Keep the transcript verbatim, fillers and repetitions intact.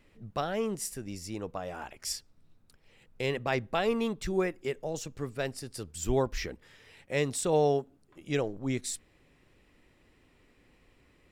binds to these xenobiotics. And by binding to it, it also prevents its absorption. And so, you know, we expect